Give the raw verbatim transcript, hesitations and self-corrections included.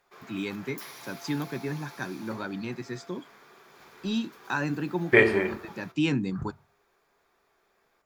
cliente, o sea, sino que tienes las, los gabinetes estos, y adentro hay como que sí, sí. te, te atienden, pues.